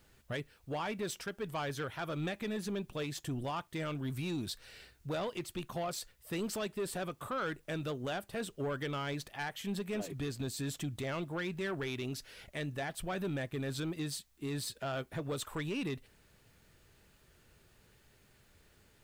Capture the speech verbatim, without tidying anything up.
right? Why does TripAdvisor have a mechanism in place to lock down reviews? Well, it's because things like this have occurred, and the left has organized actions against right. businesses to downgrade their ratings, and that's why the mechanism is is uh, was created.